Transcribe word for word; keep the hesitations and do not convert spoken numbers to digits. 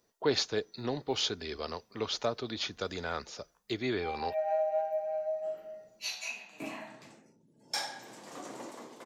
Queste non possedevano lo stato di cittadinanza e vivevano